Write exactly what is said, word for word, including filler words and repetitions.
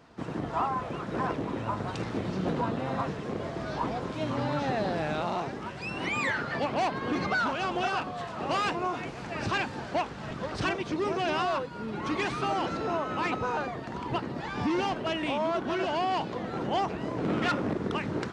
어, 어, 이거 뭐야, 뭐야? 어, 사람, 어, 사람이 죽은 거야. 죽였어. 아이, 불러 빨리. 누구 불러? 어? 야, 아이.